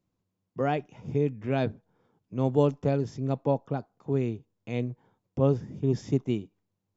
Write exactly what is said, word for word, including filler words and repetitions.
Bright Hill Drive Novotel Singapore Clarke Quay and Pearl Hill City